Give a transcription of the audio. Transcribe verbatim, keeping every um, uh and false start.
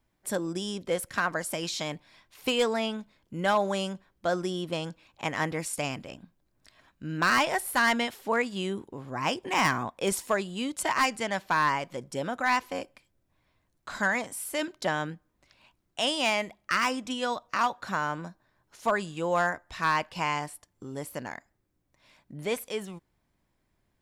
to leave this conversation feeling, knowing, believing, and understanding. My assignment for you right now is for you to identify the demographic, current symptom, and ideal outcome for your podcast listener. This is